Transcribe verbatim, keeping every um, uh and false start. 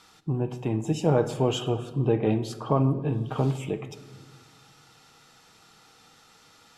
mit den Sicherheitsvorschriften der Gamescom in Konflikt.